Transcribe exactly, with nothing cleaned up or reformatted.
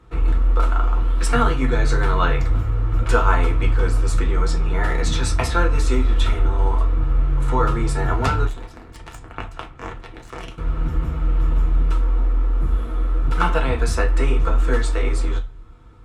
But uh, it's not like you guys are gonna like die because this video isn't here. It's just I started this YouTube channel for a reason, and one of those reasons, not that I have a set date, but Thursday is usually